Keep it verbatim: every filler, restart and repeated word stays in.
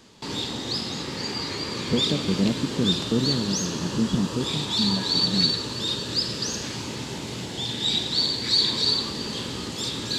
Fue catedrático de Historia de la Revolución Francesa en la Sorbona.